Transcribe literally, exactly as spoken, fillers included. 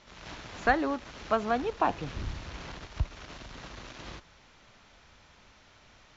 салют позвони папе